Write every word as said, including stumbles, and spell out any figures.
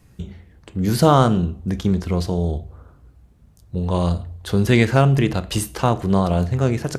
좀 유사한 느낌이 들어서 뭔가 전 세계 사람들이 다 비슷하구나 라는 생각이 살짝